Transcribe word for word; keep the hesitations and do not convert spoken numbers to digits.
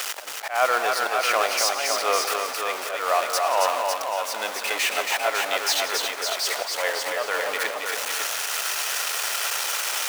Pattern isn't showing signs of things that are on its own. That's an indication a pattern needs to be addressed one way or the other. And if it, if it,